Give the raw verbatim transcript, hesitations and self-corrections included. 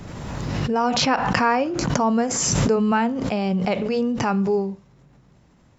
Lau Chiap Khai, Thomas Dunman and Edwin Thumboo.